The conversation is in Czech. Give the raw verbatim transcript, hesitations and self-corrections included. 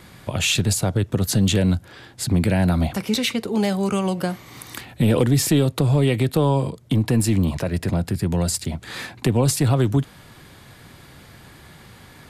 Až šedesát pět procent žen s migrénami. Taky řešit u neurologa? Je odvislý od toho, jak je to intenzivní, tady tyhle ty, ty bolesti. Ty bolesti hlavy buď